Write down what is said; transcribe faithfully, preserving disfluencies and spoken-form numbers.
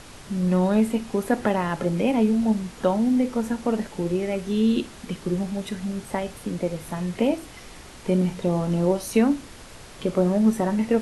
No es excusa para aprender, hay un montón de cosas por descubrir allí. Descubrimos muchos insights interesantes de nuestro negocio que podemos usar a nuestro